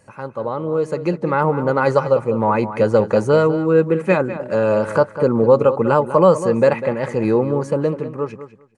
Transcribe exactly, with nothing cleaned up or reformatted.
امتحان طبعا، وسجلت معاهم ان انا عايز احضر في المواعيد كذا وكذا، وبالفعل آه، خدت المبادرة كلها وخلاص. امبارح كان اخر يوم وسلمت البروجكت.